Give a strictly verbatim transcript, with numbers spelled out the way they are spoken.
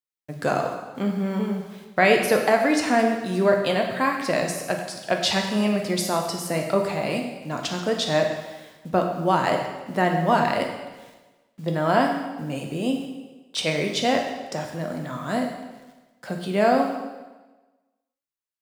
go. Mm-hmm. Right? So every time you are in a practice of, of checking in with yourself to say, okay, not chocolate chip, but what? Then what? Vanilla? Maybe. Cherry chip? Definitely not. Cookie dough?